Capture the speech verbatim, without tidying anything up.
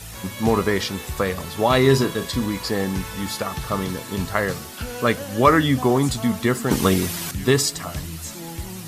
motivation fails? Why is it that two weeks in you stop coming entirely? Like, what are you going to do differently this time